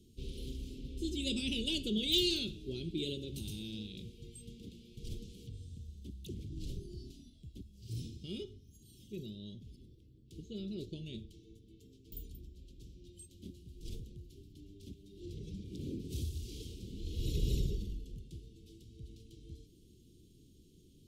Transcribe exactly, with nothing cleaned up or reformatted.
自己的牌很烂怎么样？玩别人的牌。啊？电脑、哦？不是啊，它有框哎。